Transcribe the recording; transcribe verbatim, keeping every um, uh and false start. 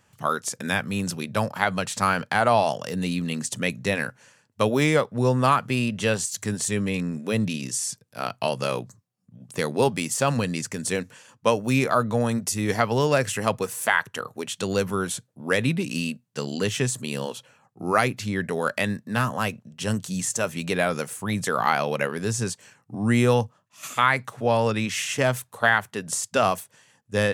parts, and that means we don't have much time at all in the evenings to make dinner. But we will not be just consuming Wendy's, uh, although there will be some Wendy's consumed, but we are going to have a little extra help with Factor, which delivers ready-to-eat, delicious meals right to your door, and not like junky stuff you get out of the freezer aisle, whatever. This is real high-quality, chef-crafted stuff that